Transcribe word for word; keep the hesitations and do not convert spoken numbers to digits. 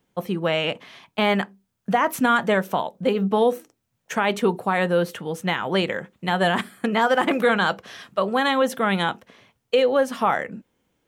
healthy way. And that's not their fault. They've both tried to acquire those tools now, later, now that I, now that I'm grown up. But when I was growing up, it was hard.